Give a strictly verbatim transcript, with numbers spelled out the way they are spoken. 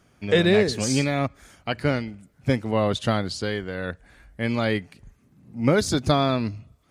It the is. Next one. You know, I couldn't think of what I was trying to say there. And, like, most of the time,